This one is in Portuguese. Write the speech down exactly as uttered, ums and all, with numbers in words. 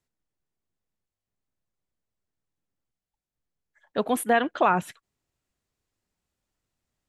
Eu considero um clássico.